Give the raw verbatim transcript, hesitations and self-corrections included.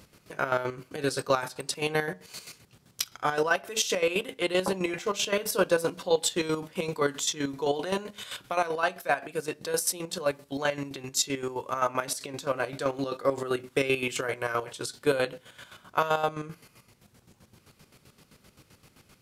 Um, it is a glass container. I like the shade. It is a neutral shade, so it doesn't pull too pink or too golden, but I like that because it does seem to like blend into uh, my skin tone. I don't look overly beige right now, which is good. Um,